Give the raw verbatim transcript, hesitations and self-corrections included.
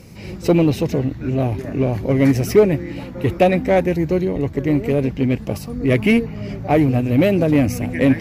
Somos nosotros la, las organizaciones que están en cada territorio los que tienen que dar el primer paso. Y aquí hay una tremenda alianza entre